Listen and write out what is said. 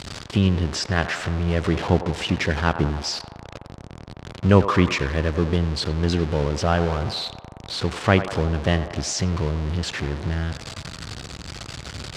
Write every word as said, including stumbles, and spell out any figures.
fiend had snatched from me every hope of future happiness. No creature had ever been so miserable as I was, so frightful an event is single in the history of man.